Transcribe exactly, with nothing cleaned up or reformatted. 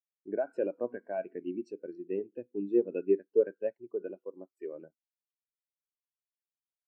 Grazie alla propria carica di vicepresidente fungeva da direttore tecnico della formazione.